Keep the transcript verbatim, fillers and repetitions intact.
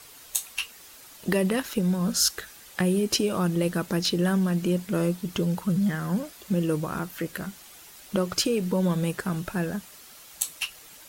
Gaddafi Mosque aye tye ot lega pa cilam madit loyo ki tung kunyango me lobo Afrika, dok tye i boma me Kampala.